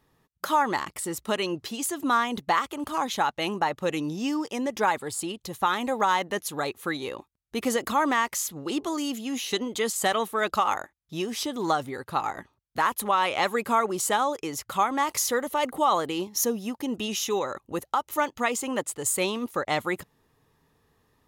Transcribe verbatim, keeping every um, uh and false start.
CarMax is putting peace of mind back in car shopping by putting you in the driver's seat to find a ride that's right for you. Because at CarMax, we believe you shouldn't just settle for a car. You should love your car. That's why every car we sell is CarMax certified quality, so you can be sure with upfront pricing that's the same for every car.